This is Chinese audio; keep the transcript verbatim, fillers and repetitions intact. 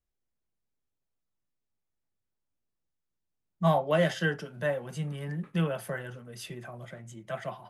哦，我也是准备，我今年六月份儿也准备去一趟洛杉矶，到时候好